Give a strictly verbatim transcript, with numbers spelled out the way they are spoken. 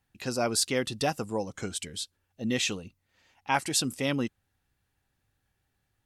because I was scared to death of roller coasters, initially. After some family